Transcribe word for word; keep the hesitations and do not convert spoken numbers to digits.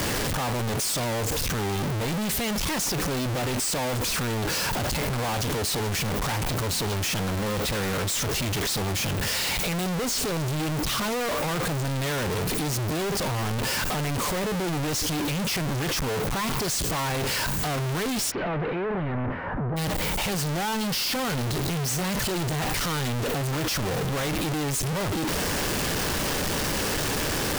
problem that's solved through, maybe fantastically, but it's solved through a technological solution, a practical solution, a military or a strategic solution. And in this film, the entire arc of the narrative is built on an incredibly risky ancient ritual practiced by a race of alien that has long shunned exactly that kind of ritual, right? It is...